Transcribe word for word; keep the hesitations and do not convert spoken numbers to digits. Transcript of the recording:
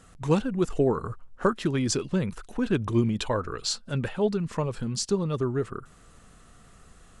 Glutted with horror, Hercules at length quitted gloomy Tartarus, and beheld in front of him still another river.